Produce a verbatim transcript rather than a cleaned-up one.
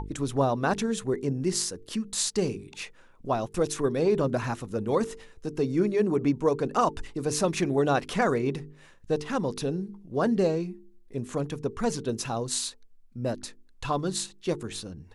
It was while matters were in this acute stage, while threats were made on behalf of the North that the Union would be broken up if Assumption were not carried, that Hamilton, one day, in front of the President's house, met Thomas Jefferson.